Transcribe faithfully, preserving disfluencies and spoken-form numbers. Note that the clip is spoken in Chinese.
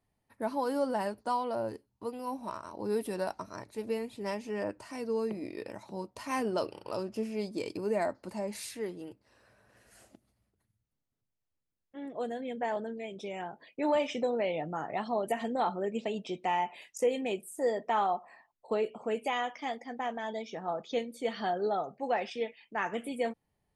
然后我又来到了温哥华，我就觉得啊，这边实在是太多雨，然后太冷了，就是也有点儿不太适应。嗯，我能明白，我能明白你这样，因为我也是东北人嘛，然后我在很暖和的地方一直待，所以每次到回回家看看爸妈的时候，天气很冷，不管是哪个季节。